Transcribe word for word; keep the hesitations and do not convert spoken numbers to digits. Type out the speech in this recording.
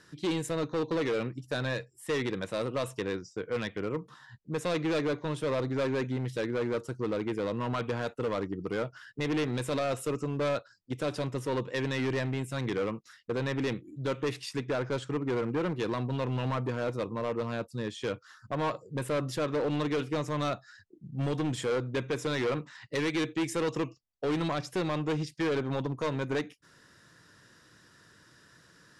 İki insana kol kola görüyorum. İki tane sevgili mesela rastgele örnek veriyorum. Mesela güzel güzel konuşuyorlar, güzel güzel giymişler, güzel güzel takılıyorlar, geziyorlar. Normal bir hayatları var gibi duruyor. Ne bileyim mesela sırtında gitar çantası olup evine yürüyen bir insan görüyorum. Ya da ne bileyim dört beş kişilik bir arkadaş grubu görüyorum. Diyorum ki lan bunların normal bir hayatı var. Bunlar harbiden hayatını yaşıyor. Ama mesela dışarıda onları gördükten sonra modum düşüyor. Depresyona giriyorum. Eve girip bilgisayara oturup oyunumu açtığım anda hiçbir öyle bir modum kalmıyor. Direkt